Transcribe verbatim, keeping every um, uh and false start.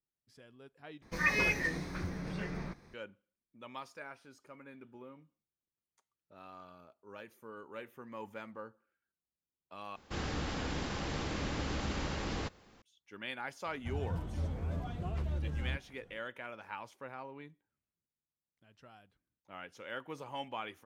said, "Let how you doing?" Good. The mustache is coming into bloom. Uh, right for right for Movember. Uh, Jermaine, I saw yours. Did you manage to get Eric out of the house for Halloween? I tried. All right, so Eric was a homebody for